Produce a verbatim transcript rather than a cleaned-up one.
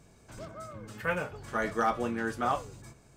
Try that. Try grappling near his mouth.